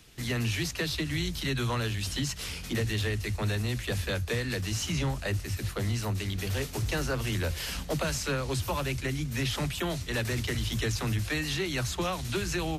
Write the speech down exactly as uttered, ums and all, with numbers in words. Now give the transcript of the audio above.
vienne jusqu'à chez lui, qu'il est devant la justice. Il a déjà été condamné puis a fait appel. La décision a été cette fois mise en délibéré au quinze avril. On passe au sport avec la Ligue des Champions et la belle qualification du P S G hier soir, deux zéro.